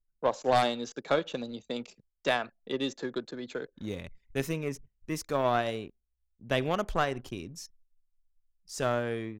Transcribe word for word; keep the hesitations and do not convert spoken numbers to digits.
Ross Lyon is the coach, and then you think, damn, it is too good to be true. Yeah. The thing is, this guy, they want to play the kids, so